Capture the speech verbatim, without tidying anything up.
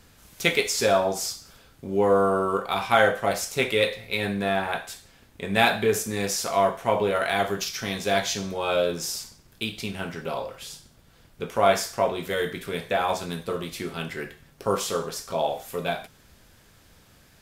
ticket sales were a higher price ticket, and that in that business our probably our average transaction was eighteen hundred dollars. The price probably varied between one thousand dollars and thirty-two hundred dollars per service call for that.